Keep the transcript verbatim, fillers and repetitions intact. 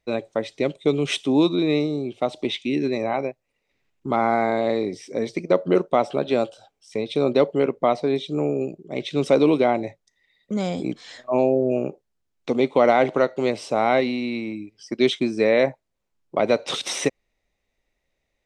né, que faz tempo que eu não estudo, nem faço pesquisa, nem nada. Mas a gente tem que dar o primeiro passo, não adianta. Se a gente não der o primeiro passo, a gente não, a gente não sai do lugar, né? Né? Então, tomei coragem para começar e, se Deus quiser, vai dar tudo certo.